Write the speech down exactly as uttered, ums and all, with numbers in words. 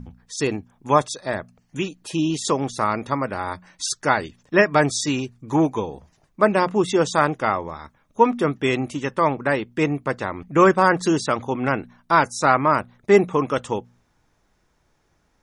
เช่น WhatsApp วิธีส่งสารธรรมดา Skype และบัญชี Google บรรดาผู้เชี่ยวชาญกล่าวว่าความจําเป็นที่จะต้องได้เป็นประจําโดยผ่านสื่อสังคมนั้นอาจสามารถเป็นผลกระทบ